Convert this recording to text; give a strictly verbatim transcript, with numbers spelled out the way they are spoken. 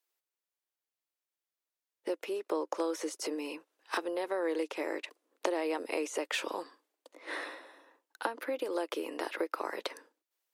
The people closest to me have never really cared that I am asexual. I'm pretty lucky in that regard.